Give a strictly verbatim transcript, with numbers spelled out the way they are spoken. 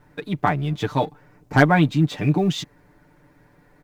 一百年之后，台湾已经成功实